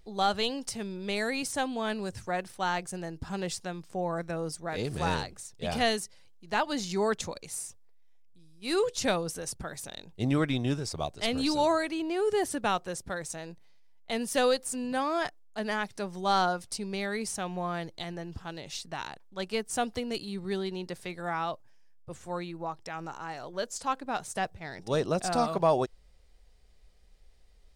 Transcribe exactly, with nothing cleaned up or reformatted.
loving to marry someone with red flags and then punish them for those red Amen. flags. Yeah. Because that was your choice. You chose this person. And you already knew this about this and person. And you already knew this about this person. And so it's not an act of love to marry someone and then punish that. Like, it's something that you really need to figure out before you walk down the aisle. Let's talk about step parenting. Wait, let's oh. talk about what